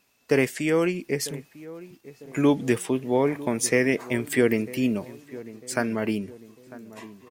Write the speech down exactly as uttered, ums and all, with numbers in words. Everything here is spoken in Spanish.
Tre Fiori es un club de fútbol con sede en Fiorentino, San Marino.